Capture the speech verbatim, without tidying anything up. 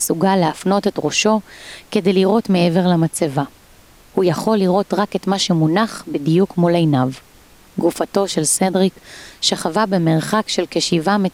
מסוגל להפנות את ראשו כדי לראות מעבר למצבה. הוא יכול לראות רק את מה שמונח בדיוק מול עיניו. גופתו של סדריק שכבה במרחק של כשבעה